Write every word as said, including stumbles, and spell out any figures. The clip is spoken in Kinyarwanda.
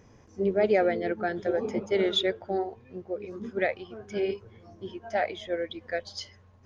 Ni bariya banyarwanda bategereje ko ngo imvura ihite ihita ijoro rigacya.